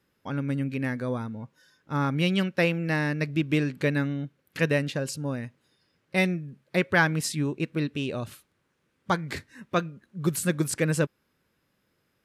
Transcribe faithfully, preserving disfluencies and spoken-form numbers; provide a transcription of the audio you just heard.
kung ano man yung ginagawa mo. Um, yan yung time na nagbi-build ka ng credentials mo eh. And I promise you, it will pay off. Pag, pag goods na goods ka na sa